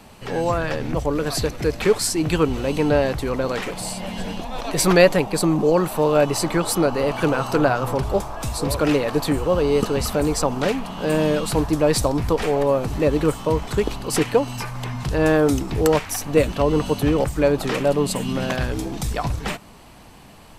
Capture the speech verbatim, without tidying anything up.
Og vi holder rett og slett et kurs i grunnleggende turlederkurs. Det som vi tenker som mål for disse kursene, det er primært å lære folk opp som skal lede turer i turistforeningssammenheng, sånn at de blir i stand til å lede grupper trygt og sikkert, og at deltakerne på tur opplever turlederen som, ja,